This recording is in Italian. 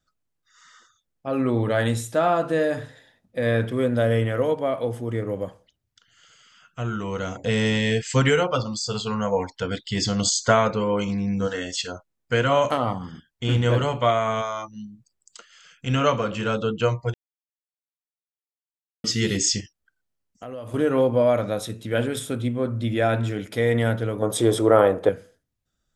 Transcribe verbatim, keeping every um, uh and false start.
Allora, in estate eh, tu vuoi andare in Europa o fuori Europa? Allora, eh, fuori Europa sono stato solo una volta perché sono stato in Indonesia, però Ah, in mm, bello. Europa, in Europa ho girato già un po' di consiglieresti. Allora, fuori Europa, guarda, se ti piace questo tipo di viaggio, il Kenya te lo consiglio sicuramente.